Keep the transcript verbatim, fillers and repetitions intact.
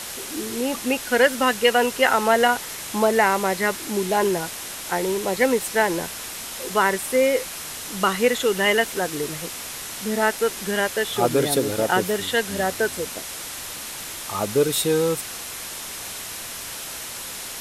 मी मी खरंच भाग्यवान की आम्हाला मला माझ्या मुलांना आणि माझ्या मिस्टरांना वारसे बाहेर शोधायलाच लागले नाही. घरातच घरातच आदर्श घरात आदर्श घरातच होता. आदर्श